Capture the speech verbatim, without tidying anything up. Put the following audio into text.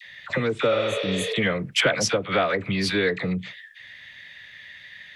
with us and, you know, chatting stuff about like music and